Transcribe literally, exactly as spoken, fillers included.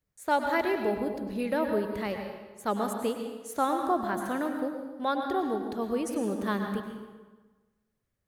ସଭାରେ ବହୁତ ଭିଡ଼ ହୋଇଥାଏ, ସମସ୍ତେ ସ'ଙ୍କ ଭାଷଣକୁ ମନ୍ତ୍ରମୁଗ୍ଧ ହୋଇ ଶୁଣୁଥାନ୍ତି ।